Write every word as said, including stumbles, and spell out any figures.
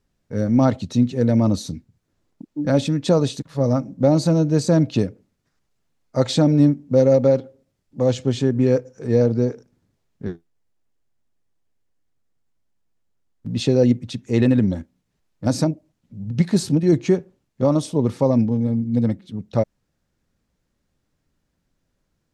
E, marketing elemanısın. Yani şimdi çalıştık falan. Ben sana desem ki akşamleyin beraber baş başa bir yerde e, bir şeyler yiyip içip eğlenelim mi? Yani sen bir kısmı diyor ki ya nasıl olur falan bu ne demek bu